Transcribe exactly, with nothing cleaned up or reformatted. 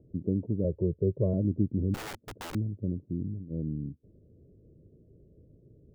den kunne være gået begge veje, nu gik den hen, kan man sige. Men, øhm,